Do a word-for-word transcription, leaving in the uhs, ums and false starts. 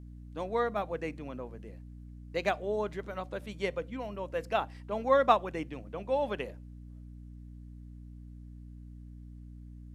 Don't worry about what they're doing over there. They got oil dripping off their feet. Yeah, but you don't know if that's God. Don't worry about what they're doing. Don't go over there.